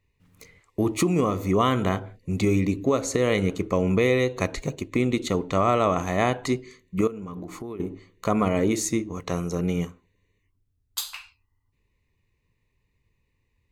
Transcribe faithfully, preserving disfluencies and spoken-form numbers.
Uchumi wa viwanda ndio ilikuwa sera yenye kipaumbele katika kipindi cha utawala wa hayati John Magufuli kama rais wa Tanzania.